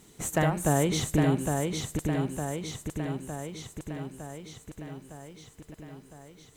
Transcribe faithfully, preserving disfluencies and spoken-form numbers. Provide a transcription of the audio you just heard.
ist ein Beispiel, ein Beispiel, ein Beispiel, ein Beispiel, ein Beispiel, ein Beispiel, ein Beispiel, ein Beispiel.